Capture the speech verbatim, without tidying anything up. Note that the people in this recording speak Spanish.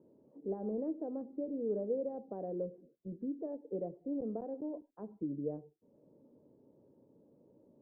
La amenaza más seria y duradera para los hititas era, sin embargo, Asiria.